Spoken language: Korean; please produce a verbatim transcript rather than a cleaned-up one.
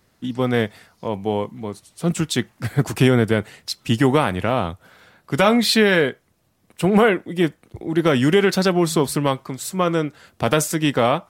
이번에 어 뭐 뭐 선출직 국회의원에 대한 비교가 아니라 그 당시에 정말 이게 우리가 유례를 찾아볼 수 없을 만큼 수많은 받아쓰기가